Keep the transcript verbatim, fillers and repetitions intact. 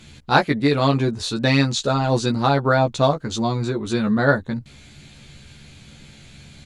I could get onto the sedan styles in highbrow talk as long as it was in American.